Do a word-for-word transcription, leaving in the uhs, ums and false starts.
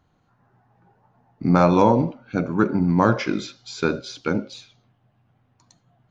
Malone had written marches, said Spence.